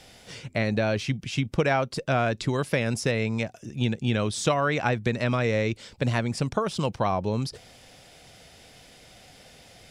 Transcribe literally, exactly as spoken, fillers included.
And uh, she she put out uh, to her fans saying, you know, you know, sorry, I've been M I A, been having some personal problems.